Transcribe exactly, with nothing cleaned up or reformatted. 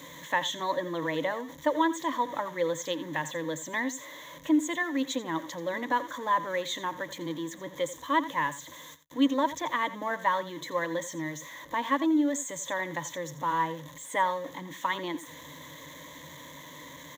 professional in Laredo that wants to help our real estate investor listeners, consider reaching out to learn about collaboration opportunities with this podcast. We'd love to add more value to our listeners by having you assist our investors buy, sell, and finance